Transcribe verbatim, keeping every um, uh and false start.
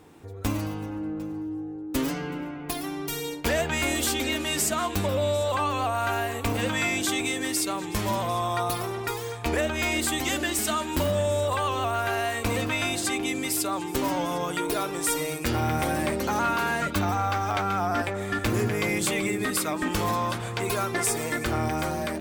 Baby, you should give me some more. Baby, you should give me some more. Baby, you should give me some more. Baby, you should give me some more. You got me sing I, I, I. Baby, you should give me some more. You got me sing I.